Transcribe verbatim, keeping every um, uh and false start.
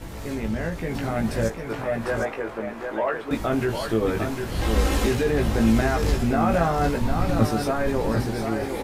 In the American context, the pandemic has been largely understood is that it has been mapped not on a societal or individual